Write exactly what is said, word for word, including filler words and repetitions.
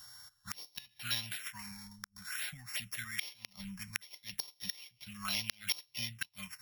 Step length from the fourth iteration and demonstrates the superliner speed of